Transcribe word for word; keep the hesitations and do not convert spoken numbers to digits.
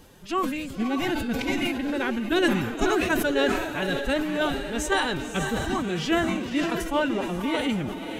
جانفي بمدينة مكيدي بالملعب البلدي. كل الحفلات على الثانية مساء، الدخول مجاني للأطفال وأوليائهم.